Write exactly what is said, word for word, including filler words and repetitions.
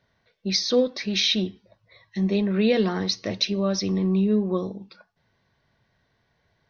He sought his sheep, and then realized that he was in a new world.